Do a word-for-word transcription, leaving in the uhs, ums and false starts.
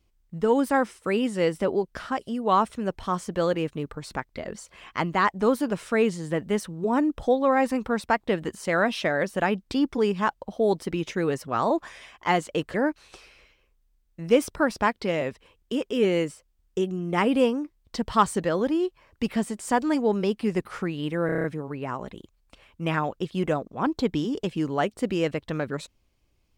those are phrases that will cut you off from the possibility of new perspectives. And that those are the phrases that this one polarizing perspective that Sarah shares, that I deeply ha- hold to be true as well as a queer, this perspective, it is igniting to possibility because it suddenly will make you the creator of your reality. Now, if you don't want to be, if you like to be a victim of your